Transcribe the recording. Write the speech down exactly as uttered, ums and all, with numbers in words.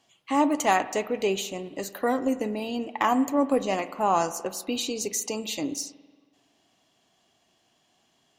Habitat degradation is currently the main anthropogenic cause of species extinctions.